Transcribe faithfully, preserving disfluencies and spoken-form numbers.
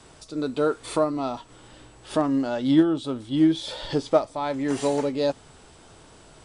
In the dirt from uh, from uh, years of use. It's about five years old, I guess.